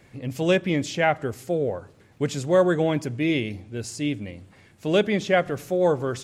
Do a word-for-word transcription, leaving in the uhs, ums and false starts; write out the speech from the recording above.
in Philippians chapter four, which is where we're going to be this evening. Philippians chapter four, verse